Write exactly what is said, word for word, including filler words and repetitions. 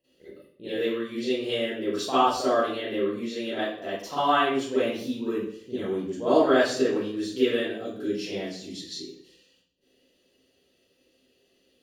You know, they were using him, they were spot starting him, they were using him at, at times when he would, you know, when he was well rested, when he was given a good chance to succeed.